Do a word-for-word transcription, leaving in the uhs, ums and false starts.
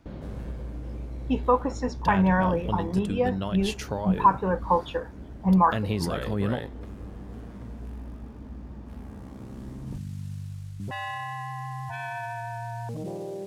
He focuses primarily on media, youth, trial. and popular culture, and marketing. And he's like, oh, you're right. not...